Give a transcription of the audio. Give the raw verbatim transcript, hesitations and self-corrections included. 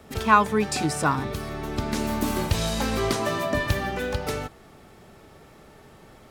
Calvary Tucson.